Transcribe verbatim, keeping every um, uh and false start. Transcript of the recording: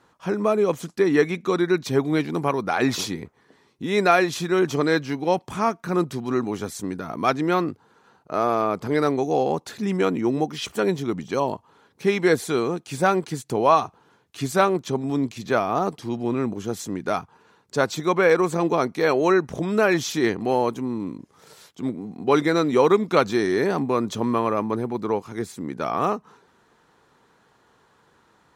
할 말이 없을 때 얘기거리를 제공해주는 바로 날씨. 이 날씨를 전해주고 파악하는 두 분을 모셨습니다. 맞으면 아, 당연한 거고 틀리면 욕먹기 십상인 직업이죠. 케이비에스 기상캐스터와 기상 전문 기자 두 분을 모셨습니다. 자, 직업의 애로사항과 함께 올 봄 날씨 뭐 좀 좀 멀게는 여름까지 한번 전망을 한번 해보도록 하겠습니다.